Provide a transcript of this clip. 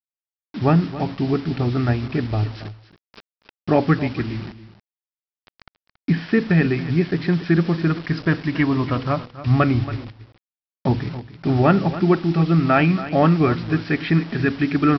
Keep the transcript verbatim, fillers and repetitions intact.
One October दो हज़ार नौ के बाद से प्रॉपर्टी के लिए। इससे पहले ये सेक्शन सिर्फ और सिर्फ किस पे एप्लीकेबल होता था? मनी। ओके, तो वन अक्टूबर दो हज़ार नौ onwards this section is applicable on